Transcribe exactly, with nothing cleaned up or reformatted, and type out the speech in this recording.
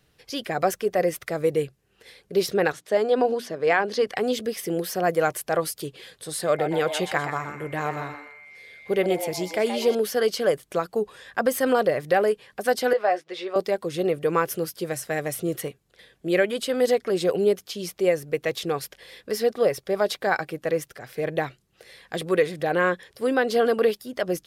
říká baskytaristka Vidy. Když jsme na scéně, mohu se vyjádřit, aniž bych si musela dělat starosti, co se ode mě očekává, dodává. Hudebnice říkají, že museli čelit tlaku, aby se mladé vdali a začali vést život jako ženy v domácnosti ve své vesnici. Mí rodiče mi řekli, že umět číst je zbytečnost, vysvětluje zpěvačka a kytaristka Firda. Až budeš vdaná, tvůj manžel nebude chtít, abys